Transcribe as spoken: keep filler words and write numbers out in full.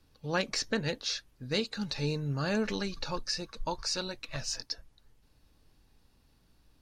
Like spinach, they contain mildly toxic oxalic acid.